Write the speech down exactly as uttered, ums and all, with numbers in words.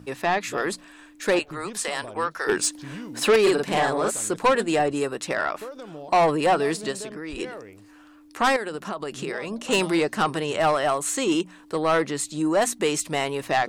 manufacturers, trade groups, and workers. Three of the panelists supported the idea of a tariff. All the others disagreed. Prior to the public hearing, Cambria Company L L C, the largest U S based manufacturer,